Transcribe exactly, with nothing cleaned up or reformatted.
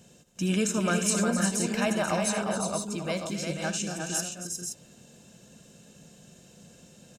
Die Reformation hatte keine Auswirkung auf die weltliche Herrschaft des